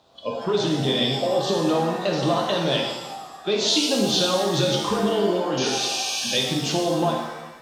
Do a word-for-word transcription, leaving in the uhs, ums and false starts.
A prison gang, also known as La M A. They see themselves as criminal warriors. They control money,